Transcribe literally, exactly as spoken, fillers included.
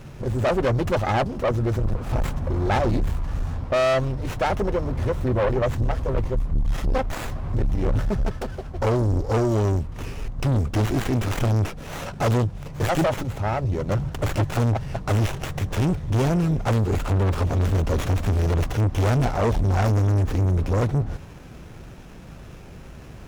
Es ist auch wieder Mittwochabend, also wir sind fast live. Ähm, ich starte mit dem Begriff, lieber Olli, was macht der Begriff Schnaps mit dir? Oh, oh, du, das ist interessant. Also, es gibt auf den Fahren hier, ne? Es gibt so ein, also ich trinke gerne, also ich komme darauf an, dass ich in Deutschland bin, aber ich trinke gerne auch mal, wenn man jetzt irgendwie mit Leuten